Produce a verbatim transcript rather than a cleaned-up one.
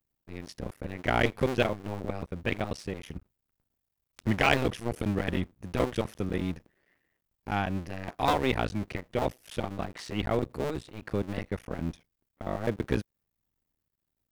and stuff, and a guy comes out of nowhere with a big Alsatian. The guy looks rough and ready. The dog's off the lead, and uh, Ari hasn't kicked off, so I'm like, see how it goes. He could make a friend, all right, because